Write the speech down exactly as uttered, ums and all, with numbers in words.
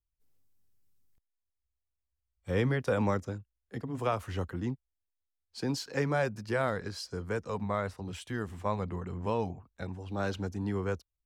Hey Meerte en Marten, ik heb een vraag voor Jacqueline. Sinds één mei dit jaar is de wet openbaarheid van bestuur vervangen door de W O. En volgens mij is met die nieuwe wet